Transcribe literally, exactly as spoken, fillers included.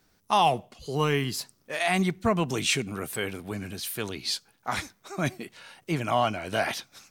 Oh, please. And you probably shouldn't refer to the women as fillies. Even I know that.